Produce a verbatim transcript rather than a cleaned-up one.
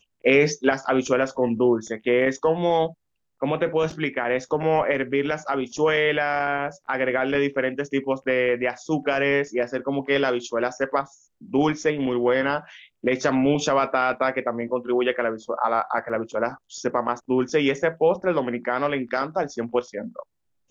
es las habichuelas con dulce, que es como, ¿cómo te puedo explicar? Es como hervir las habichuelas, agregarle diferentes tipos de, de azúcares y hacer como que la habichuela sepa dulce y muy buena. Le echan mucha batata, que también contribuye a que la, a la, a que la habichuela sepa más dulce. Y ese postre el dominicano le encanta al cien por ciento.